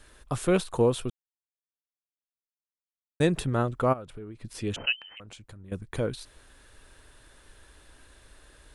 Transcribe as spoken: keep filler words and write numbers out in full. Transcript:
Our first course was then to Mount Guards, where we could see a bunch come near the coast.